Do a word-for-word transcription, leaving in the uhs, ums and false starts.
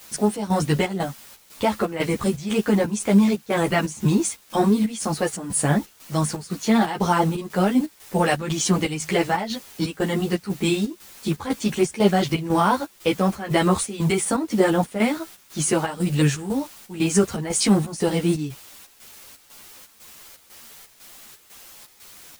conférence de Berlin. Car comme l'avait prédit l'économiste américain Adam Smith, en mille huit cent soixante-cinq, dans son soutien à Abraham Lincoln, pour l'abolition de l'esclavage, l'économie de tout pays, qui pratique l'esclavage des Noirs, est en train d'amorcer une descente vers l'enfer, qui sera rude le jour, où les autres nations vont se réveiller.